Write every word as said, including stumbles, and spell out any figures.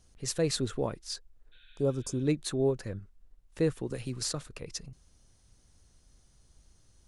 His face was white. The other two leaped toward him, fearful that he was suffocating.